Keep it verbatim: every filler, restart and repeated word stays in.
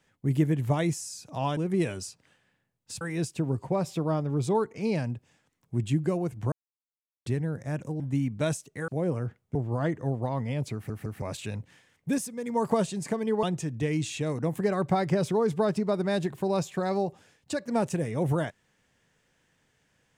We give advice on Olivia's areas to request around the resort. And would you go with dinner at the best air boiler? The right or wrong answer for the question. This and many more questions coming your way on today's show. Don't forget, our podcasts are always brought to you by the Magic for Less Travel. Check them out today over at